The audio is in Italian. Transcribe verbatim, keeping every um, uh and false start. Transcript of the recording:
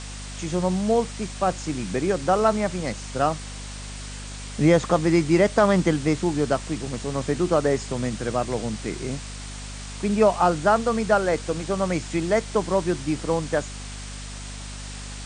ci sono molti spazi liberi. Io dalla mia finestra riesco a vedere direttamente il Vesuvio da qui, come sono seduto adesso mentre parlo con te. Quindi io, alzandomi dal letto, mi sono messo il letto proprio di fronte a